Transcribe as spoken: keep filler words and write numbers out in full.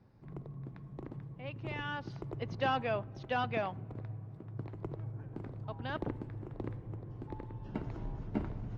Hey, Chaos. It's Doggo. It's Doggo. Open up.